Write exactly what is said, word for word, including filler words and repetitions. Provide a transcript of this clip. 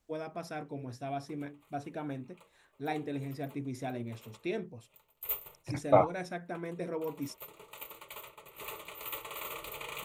pueda pasar como está básicamente la inteligencia artificial en estos tiempos. Si se logra exactamente robotizar